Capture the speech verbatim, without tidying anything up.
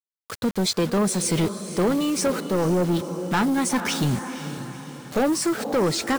クトとして動作する動認ソフト及び漫画作品。本ソフトを視覚